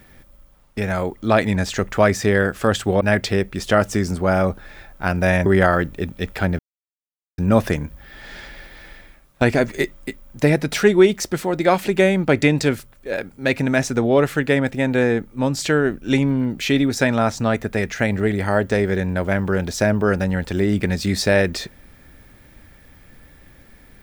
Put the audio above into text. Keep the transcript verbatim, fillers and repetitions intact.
You know, lightning has struck twice here. First of all, now tip, you start seasons well, and then we are, it, it kind of nothing. Like, I've, it, it, they had the three weeks before the Offaly game by dint of uh, making a mess of the Waterford game at the end of Munster. Liam Sheedy was saying last night that they had trained really hard, David, in November and December, and then you're into league, and as you said,